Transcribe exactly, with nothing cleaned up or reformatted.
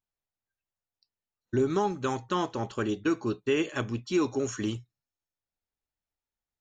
Le manque d'entente entre les deux côtés aboutit au conflit.